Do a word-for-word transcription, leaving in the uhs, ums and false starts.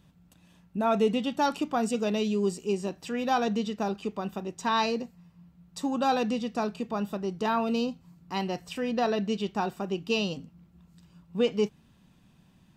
Now, the digital coupons you're going to use is a three dollar digital coupon for the Tide, two dollar digital coupon for the Downy, and a three dollar digital for the Gain. With the